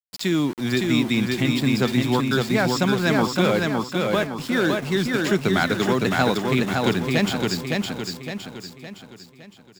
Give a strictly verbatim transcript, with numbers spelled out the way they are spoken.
to the, the, the intentions the, of these workers. Of these yeah, workers. some of them yeah, were some good. Of them were good. But, but here, here's here, the truth of the matter: the road to hell is paved with good intentions. Good intentions. Good intentions. Good intentions. Good intentions.